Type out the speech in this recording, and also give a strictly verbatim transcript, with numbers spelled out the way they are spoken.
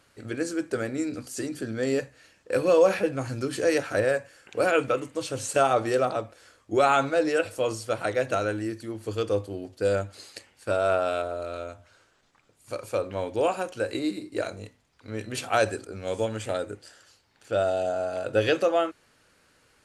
بنسبة تمانين أو تسعين في المية هو واحد ما عندوش أي حياة، وقاعد بقاله اتناشر ساعة بيلعب، وعمال يحفظ في حاجات على اليوتيوب في خطط وبتاع. ف... ف... فالموضوع هتلاقيه يعني م- مش عادل، الموضوع مش عادل. فده غير طبعا.